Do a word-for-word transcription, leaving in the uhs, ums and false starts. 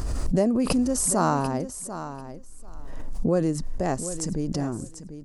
Then we can decide what is best to be done.